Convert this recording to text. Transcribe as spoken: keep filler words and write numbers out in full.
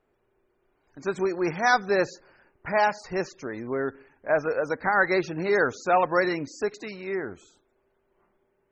And since we, we have this past history, we're, as a, as a congregation here, celebrating sixty years